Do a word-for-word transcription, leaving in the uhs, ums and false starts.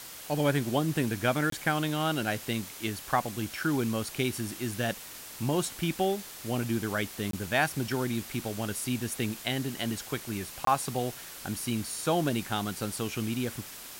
Although I think one thing the governor's counting on, and I think is probably true in most cases, is that most people want to do the right thing. The vast majority of people want to see this thing end and end as quickly as possible. I'm seeing so many comments on social media from